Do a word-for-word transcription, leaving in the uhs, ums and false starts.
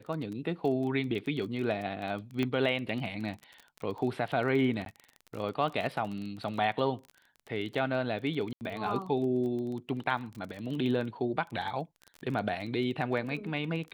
có những cái khu riêng biệt, ví dụ như là Vinpearl chẳng hạn nè, rồi khu Safari nè, rồi có cả sòng sòng bạc luôn. Thì cho nên là ví dụ như bạn ở Ờ. khu trung tâm mà bạn muốn đi lên khu Bắc đảo để mà bạn đi tham quan mấy Ừ. mấy mấy